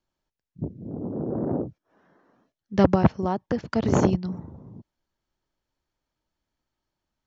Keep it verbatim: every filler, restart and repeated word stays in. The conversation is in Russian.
добавь латте в корзину